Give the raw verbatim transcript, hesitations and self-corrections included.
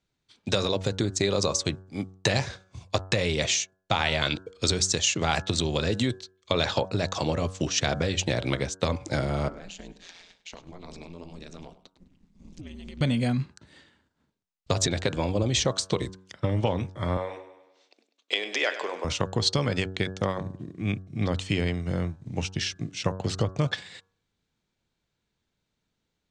De az alapvető cél az az, hogy te a teljes pályán az összes változóval együtt a legha, leghamarabb fussál be, és nyerd meg ezt a uh, versenyt. Sakkban azt gondolom, hogy ez a motto. Lényegében igen. Laci, neked van valami sakk sztorid? Van. Uh, én diákkoromban sakkoztam, egyébként a nagyfiaim most is sakkozgatnak.